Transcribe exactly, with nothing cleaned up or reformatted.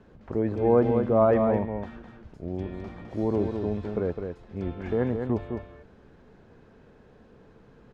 proizvodnji gajimo u kukuruz, suncokret i pšenicu.